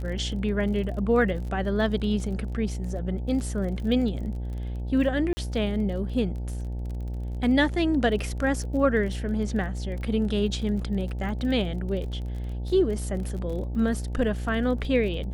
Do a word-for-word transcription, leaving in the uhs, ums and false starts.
whispers should be rendered abortive by the levities and caprices of an insolent minion, he would understand no hints, and nothing but express orders from his master could engage him to make that demand which, he was sensible, must put a final period